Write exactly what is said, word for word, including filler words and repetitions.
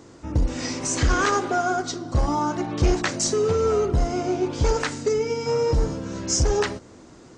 It's how much I'm gonna give to make you feel so